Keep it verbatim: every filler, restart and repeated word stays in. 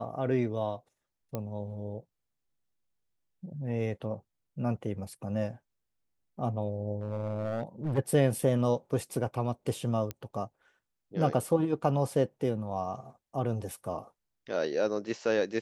あるいは、その、えっと、なんて言いますかね。あのー絶縁性の物質が溜まってしまうとか、なんかはい。そういう可能性っていうのはあるんですか？はい。あの、実際、実